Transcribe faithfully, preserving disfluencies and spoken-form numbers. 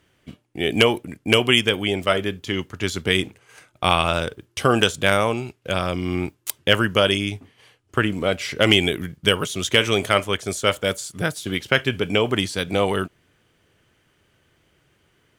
no nobody that we invited to participate uh, turned us down. Um, everybody pretty much, I mean, there were some scheduling conflicts and stuff. That's that's to be expected, but nobody said no. We're